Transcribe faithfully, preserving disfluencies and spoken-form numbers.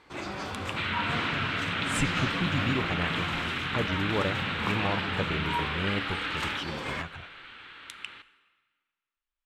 Sikukuu biro kanyakla ka ji riwore ni mor kaka bende jomepo kendo chiemo kanyakla.